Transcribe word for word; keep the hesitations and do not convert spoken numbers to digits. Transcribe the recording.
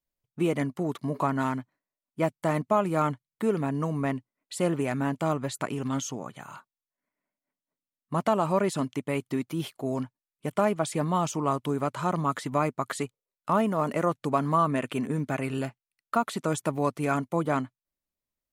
vieden puut mukanaan, jättäen paljaan kylmän nummen selviämään talvesta ilman suojaa. Matala horisontti peittyi tihkuun, ja taivas ja maa sulautuivat harmaaksi vaipaksi ainoan erottuvan maamerkin ympärille kaksitoistavuotiaan pojan